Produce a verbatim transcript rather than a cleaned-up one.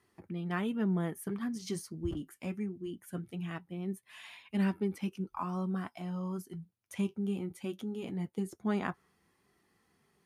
happening, not even months, sometimes it's just weeks. Every week something happens, and I've been taking all of my L's and taking it and taking it, and at this point, I